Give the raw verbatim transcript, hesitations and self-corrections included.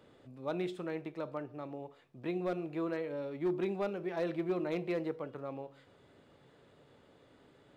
One is to ninety club అంటున్నాము, bring one give you bring one I will give you ninety అని చెప్పి అంటున్నాము.